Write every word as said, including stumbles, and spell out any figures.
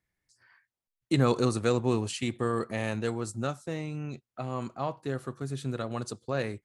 You know, it was available, it was cheaper, and there was nothing, um, out there for PlayStation that I wanted to play.